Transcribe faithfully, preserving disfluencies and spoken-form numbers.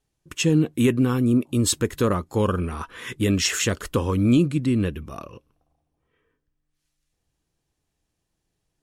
Dotčen jednáním inspektora Korna, jenž však toho nikdy nedbal.